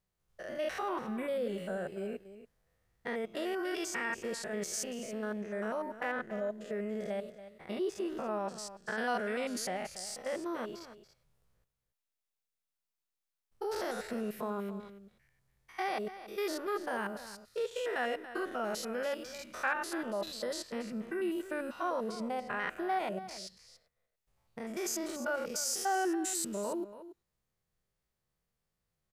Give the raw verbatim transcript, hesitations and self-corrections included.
They form really hurt you, and it really sadness when seizing under an old bamboo during the day and eating frogs and other insects at night. Also can find, hey, here's another house. Did you know a person relates to crabs and lobsters and can breathe through holes in their back legs? And this is boat is so small.